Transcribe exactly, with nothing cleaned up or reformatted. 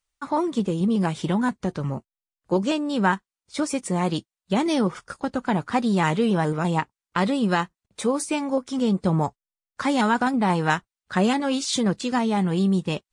本義で意味が広がったとも。語源には諸説あり、屋根を吹くことから狩屋あるいは上屋、あるいは朝鮮語起源とも。茅は元来は、茅の一種の茅ヶ谷の意味で、